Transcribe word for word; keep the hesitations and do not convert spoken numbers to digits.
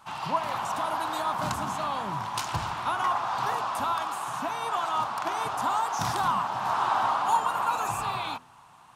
Graves got it in the offensive zone. And a big-time save on a big-time shot.